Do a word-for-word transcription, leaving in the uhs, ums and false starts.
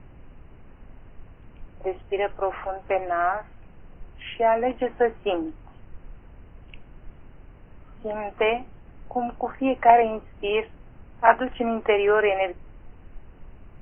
Respiră profund pe nas și alege să simți. Simte cum cu fiecare inspir aduci în interior energie